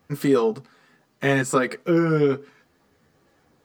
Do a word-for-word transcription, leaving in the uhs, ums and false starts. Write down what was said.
field, and it's like, ugh.